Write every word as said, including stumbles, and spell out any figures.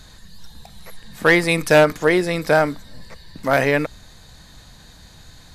Freezing temp, freezing temp. Right here.